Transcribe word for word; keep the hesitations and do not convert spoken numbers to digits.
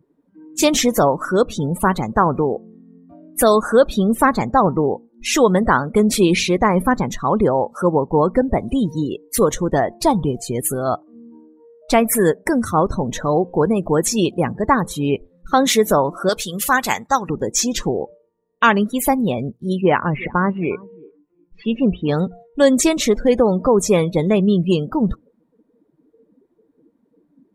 坚持走和平发展道路。走和平发展道路是我们党根据时代发展潮流和我国根本利益做出的战略抉择。摘自更好统筹国内国际两个大局，夯实走和平发展道路的基础。二零一三年一月二十八日，习近平论坚持推动构建人类命运共同